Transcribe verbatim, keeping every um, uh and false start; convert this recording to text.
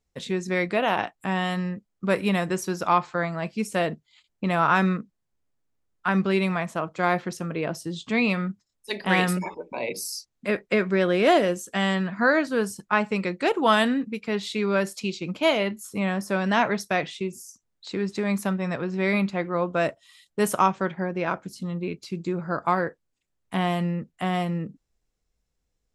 she was very good at. And, but, you know, this was offering, like you said, you know, I'm, I'm bleeding myself dry for somebody else's dream. It's a great and sacrifice. It it really is. And hers was, I think, a good one because she was teaching kids, you know, so in that respect, she's, she was doing something that was very integral, but this offered her the opportunity to do her art and, and